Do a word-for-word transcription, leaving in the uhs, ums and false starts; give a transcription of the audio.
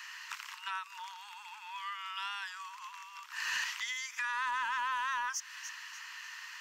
난 몰라요 이 가슴